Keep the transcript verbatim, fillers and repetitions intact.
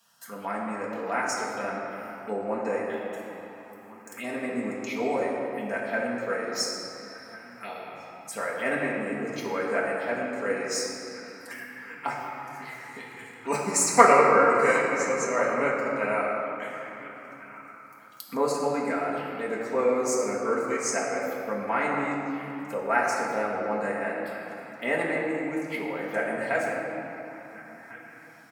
to remind me that the last of them will one day end, to animate me with joy in that heaven praise. Uh, sorry, animate me with joy that in heaven praise. Uh, let me start over, okay? So sorry, I'm going to cut that out. Most holy God, may the close of an earthly Sabbath remind me the last of them will one day end. Animate me with joy that in heaven